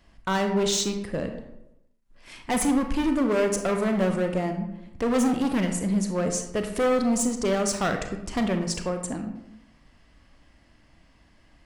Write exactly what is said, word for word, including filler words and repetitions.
I wish she could. As he repeated the words over and over again, there was an eagerness in his voice that filled Missus Dale's heart with tenderness towards him.